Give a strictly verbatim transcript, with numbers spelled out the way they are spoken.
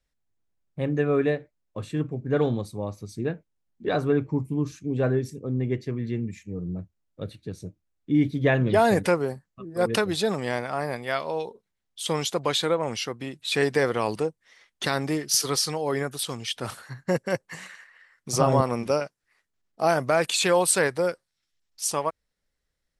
hem de böyle aşırı popüler olması vasıtasıyla biraz böyle kurtuluş mücadelesinin önüne geçebileceğini düşünüyorum ben açıkçası. İyi ki gelmemiş Yani yani. tabii. Ya Öyle tabii canım, yani aynen. Ya o sonuçta başaramamış, o bir şey devraldı. Kendi sırasını oynadı sonuçta. Aynen. Zamanında. Aynen, belki şey olsaydı, savaş